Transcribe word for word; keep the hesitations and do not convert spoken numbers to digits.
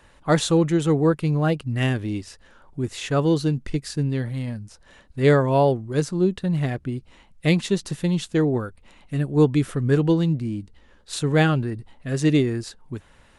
Our soldiers are working like navvies, with shovels and picks in their hands. They are all resolute and happy, anxious to finish their work, and it will be formidable indeed, surrounded, as it is, with